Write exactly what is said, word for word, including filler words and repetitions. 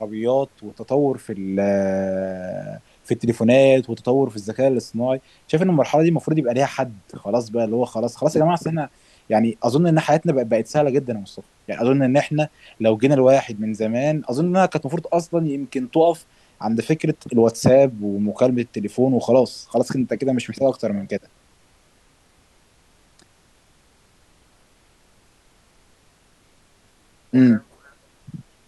العربيات وتطور في في التليفونات وتطور في الذكاء الاصطناعي، شايف ان المرحله دي المفروض يبقى ليها حد خلاص بقى، اللي هو خلاص خلاص يا جماعه احنا يعني اظن ان حياتنا بقت بقت سهله جدا يا مصطفى. يعني اظن ان احنا لو جينا الواحد من زمان اظن انها كانت المفروض اصلا يمكن تقف عند فكره الواتساب ومكالمه التليفون وخلاص، خلاص انت كده مش محتاج اكتر من كده. امم